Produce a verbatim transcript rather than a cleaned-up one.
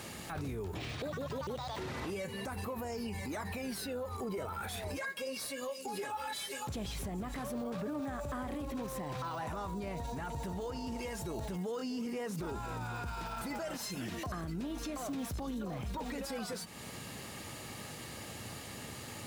Rádiu. Je takovej, jaký si ho uděláš. Jaký si ho uděláš. Těš se na Kazmu, Bruna a Rytmuse. Ale hlavně na tvojí hvězdu. Tvojí hvězdu. Vyber si. A my tě s ní spojíme. Pokecej se s...